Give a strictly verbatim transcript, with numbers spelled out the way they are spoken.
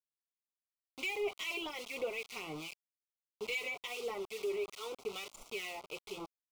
Ndere Island yudore kanye? Ndere Island yudore e kaunti mar Siaya e piny